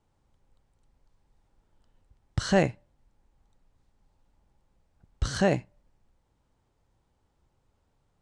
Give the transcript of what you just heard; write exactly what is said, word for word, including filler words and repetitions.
prêt, prêt.